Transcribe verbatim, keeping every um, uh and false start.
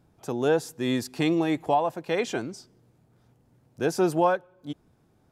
to list these kingly qualifications. This is what